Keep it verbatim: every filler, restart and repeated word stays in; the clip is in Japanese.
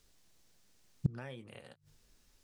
ないね。